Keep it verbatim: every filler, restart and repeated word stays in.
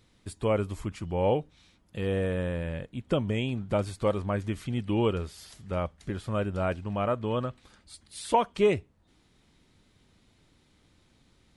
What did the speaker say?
histórias do futebol é, e também das histórias mais definidoras da personalidade do Maradona. Só que